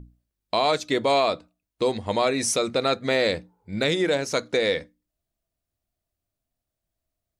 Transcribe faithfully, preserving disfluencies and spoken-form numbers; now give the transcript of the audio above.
आज के बाद तुम हमारी सल्तनत में नहीं रह सकते।